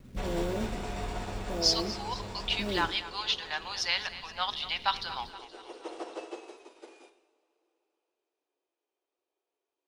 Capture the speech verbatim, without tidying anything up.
Saucourt occupe la rive gauche de la Moselle, au nord du département.